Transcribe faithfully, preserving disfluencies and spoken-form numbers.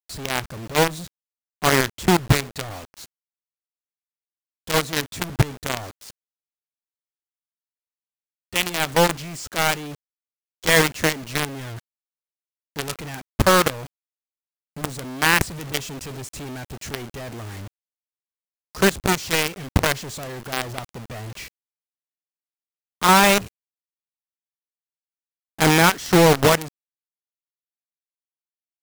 Siakam. Those are your two big dogs. Those are your two big dogs. Then you have O G Scotty, Gary Trent Junior You're looking at Poeltl, who's a massive addition to this team at the trade deadline. Chris Boucher and Precious are your guys off the bench. I am not sure what is